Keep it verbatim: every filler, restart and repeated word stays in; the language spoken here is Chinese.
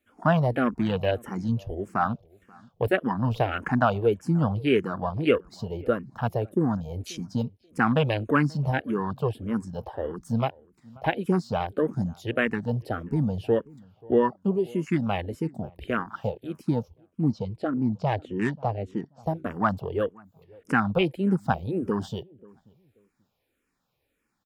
欢迎来到比尔的财经厨房。我在网络上、啊、看到一位金融业的网友写了一段他在过年期间长辈们关心他有做什么样子的投资吗？他一开始啊都很直白的跟长辈们说，我陆陆续续买了些股票还有 E T F， 目前账面价值大概是三百万左右。长辈听的反应都是